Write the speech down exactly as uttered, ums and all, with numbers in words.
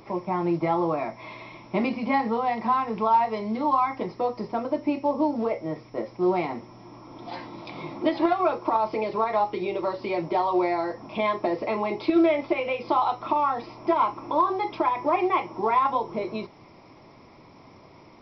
County, Delaware. N B C ten's Luann Kahn is live in Newark and spoke to some of the people who witnessed this. Luann. This railroad crossing is right off the University of Delaware campus, and when two men say they saw a car stuck on the track right in that gravel pit, you